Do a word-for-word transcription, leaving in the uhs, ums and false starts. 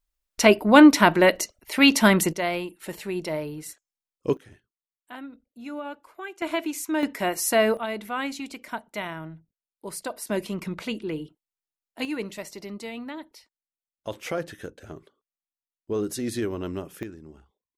Take one tablet three times a day for three days. Okay. Um, you are quite a heavy smoker, so I advise you to cut down or stop smoking completely. Are you interested in doing that? I'll try to cut down. Well, it's easier when I'm not feeling well.